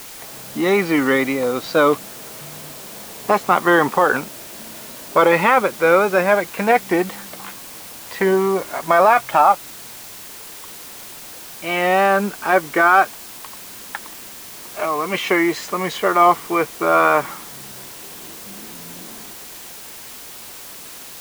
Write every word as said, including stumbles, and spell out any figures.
Yaesu radio, so that's not very important. What I have it though is I have it connected to my laptop, and I've got, oh, let me show you, let me start off with uh,